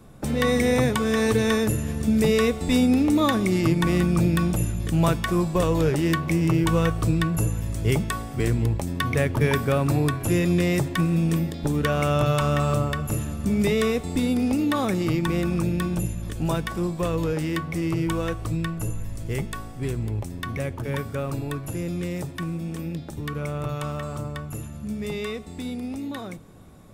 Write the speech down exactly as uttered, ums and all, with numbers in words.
මේවර මේ පින්මයි මෙන් මතු බවයේදීවත් එක් වෙමු දැක ගමු දෙනෙත් පුරා මේ පින්මයි මෙන් මතු බවයේදීවත් එක් වෙමු දැක ගමු දෙනෙත් පුරා මේ පින්මයි